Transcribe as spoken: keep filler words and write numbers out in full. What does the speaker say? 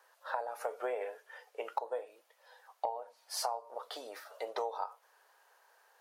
Khala Fabrair in Kuwait, or South Waqif in Doha.